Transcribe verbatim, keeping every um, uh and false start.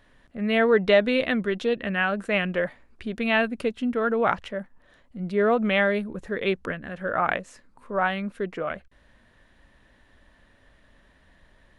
And there were Debbie and Bridget and Alexander, peeping out of the kitchen door to watch her, and dear old Mary with her apron at her eyes, crying for joy.